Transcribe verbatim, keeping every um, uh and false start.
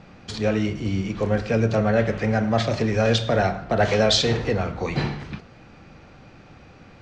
industrial y, y, y comercial, de tal manera que tengan más facilidades para, para quedarse en Alcoy.